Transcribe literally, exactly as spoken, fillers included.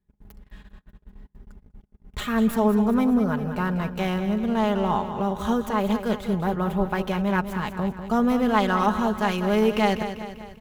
ไทม์โซนมันก็ไม่เหมือนกันนะแกไม่เป็นไรหรอกเราเข้าใจถ้าเกิดถึงแบบเราโทรไปแกไม่รับสายก็ก็ไม่เป็นไรเราก็เข้าใจเว้ยแก